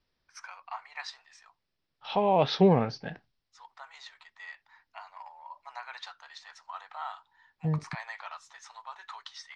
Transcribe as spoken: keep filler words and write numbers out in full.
使う網らしいんですよ。はあ、そうなんですね。そう、ダメージ受けて、あのーまあ、流れちゃったりしたやつもあれば、もううん。使えないからっつってその場で投棄して